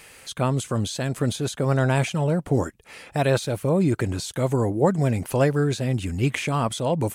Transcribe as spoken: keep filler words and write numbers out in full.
This comes from San Francisco International Airport. At S F O, you can discover award-winning flavors and unique shops all before